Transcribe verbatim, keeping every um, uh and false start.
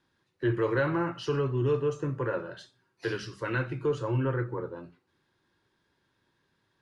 El programa solo duró dos temporadas, pero sus fanáticos aún lo recuerdan.